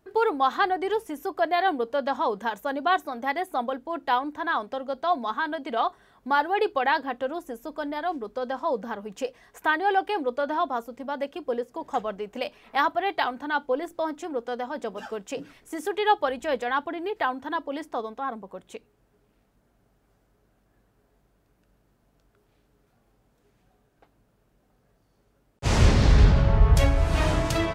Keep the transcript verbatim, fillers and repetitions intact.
संबलपुर महानदी शिशु कन्यार मृतदेह उद्धार शनिवार संध्यारे संबलपुर टाउन थाना अंतर्गत महानदी मारवाड़ीपड़ा घाटरू शिशु कन्यार मृतदेह उद्धार होइछे। स्थानीय लोके मृतदेह भासुथिबा देखि पुलिस को खबर देथिले। एहा परे टाउन थाना पुलिस पहुंची मृतदेह जबत करछि। शिशुटीर परिचय जणा पड़िनी। टाउन थाना पुलिस तदंत आरंभ करछि।